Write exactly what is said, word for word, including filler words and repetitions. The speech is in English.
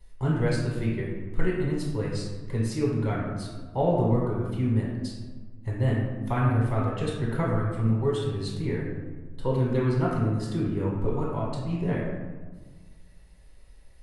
Undress the figure, put it in its place, conceal the garments, all the work of a few minutes, and then, finding her father just recovering from the worst of his fear, told him there was nothing in the studio but what ought to be there.